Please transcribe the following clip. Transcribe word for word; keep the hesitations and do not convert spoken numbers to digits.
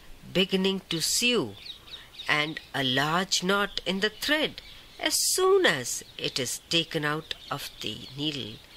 beginning to sew, and a large knot in the thread as soon as it is taken out of the needle.